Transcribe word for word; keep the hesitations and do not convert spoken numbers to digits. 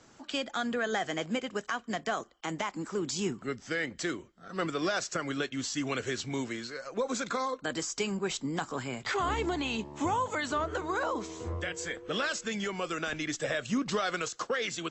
Kid under eleven admitted without an adult, and that includes you. Good thing, too. I remember the last time we let you see one of his movies. Uh, what was it called? The Distinguished Knucklehead. Criminy! Rover's on the roof! That's it. The last thing your mother and I need is to have you driving us crazy with